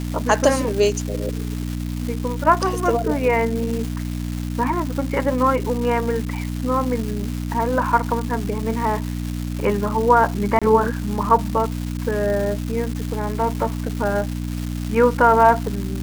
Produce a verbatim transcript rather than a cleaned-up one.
حتى في البيت يعني بيكون بصراحة برضه يعني الواحد ما بيكونش قادر ان هو يقوم يعمل، تحس ان هو من اقل حركة مثلا بيعملها اللي هو مدلوخ مهبط. في ناس بيكون عندها الضغط فبيوطى بقى في